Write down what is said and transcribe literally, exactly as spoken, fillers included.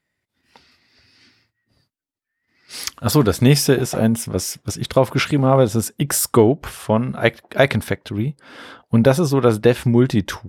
Achso, das nächste ist eins, was, was ich drauf geschrieben habe. Das ist Xscope von Icon Factory. Und das ist so das Dev Multitool.